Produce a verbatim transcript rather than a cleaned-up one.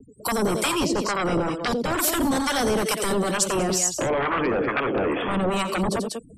como de tenis o como de golf. Doctor Fernando Ladero, ¿qué tal? Buenos días. Hola, buenos días. ¿Qué tal estáis? Bueno, bien, con mucho